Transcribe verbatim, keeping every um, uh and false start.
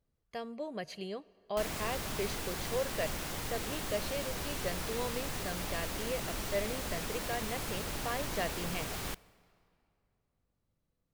तंबू मछलियों और हैगफ़िश को छोड़कर सभी कशेरुकी जंतुओं में समजातीय अपसरणी तंत्रिका नसें पाई जाती हैं।